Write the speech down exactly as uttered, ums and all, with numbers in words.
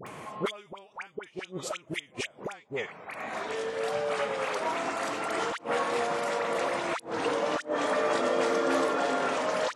global ambitions and future. Thank you.